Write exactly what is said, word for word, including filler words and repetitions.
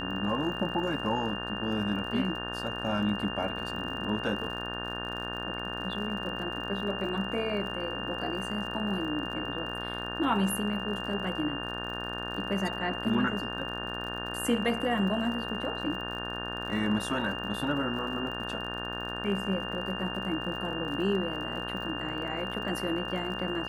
No, me gusta un poco de todo, tipo desde los Beatles hasta Linkin Park, así, me gusta de todo. Okay, eso es lo importante, pues lo que más te, te vocaliza es como el, el rock. No, a mí sí me gusta el vallenato. Y pues acá el que más artista? Es... Silvestre Dangond, ¿has escuchado? Sí. Eh, me suena, me suena pero no, no lo he escuchado. Sí, sí, él creo que canta también con Carlos Vives, él ha hecho, ha hecho canciones ya internacionales.